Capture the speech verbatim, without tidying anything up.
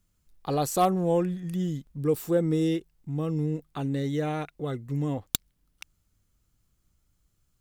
Alasan woli blofueme manu aneya wajumao.